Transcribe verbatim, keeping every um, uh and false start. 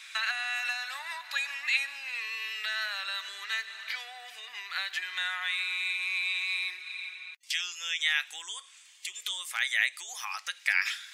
آل لوط إنا لمنجوهم أجمعين. Trừ người nhà của Lút, chúng tôi phải giải cứu họ tất cả.